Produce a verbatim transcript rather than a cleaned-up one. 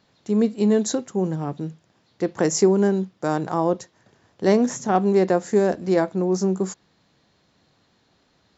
die mit ihnen zu tun haben. Depressionen, Burnout. Längst haben wir dafür Diagnosen gefunden.